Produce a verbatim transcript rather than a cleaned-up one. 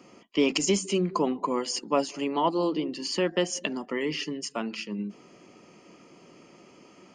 The existing concourse was remodeled into service and operations function.